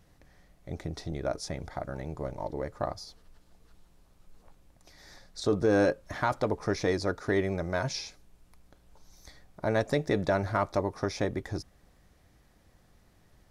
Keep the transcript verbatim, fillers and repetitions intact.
and continue that same patterning going all the way across. So the half double crochets are creating the mesh, and I think they've done half double crochet because